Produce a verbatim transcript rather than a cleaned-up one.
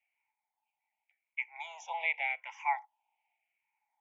It means only that the heart